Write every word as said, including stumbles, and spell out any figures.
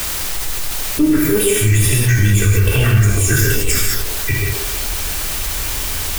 The first few centuries of the time's existence